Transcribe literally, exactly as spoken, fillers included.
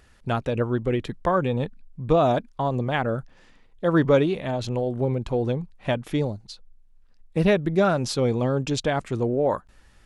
Not that everybody took part in it, but on the matter, everybody, as an old woman told him, had feelings. It had begun, so he learned, just after the war.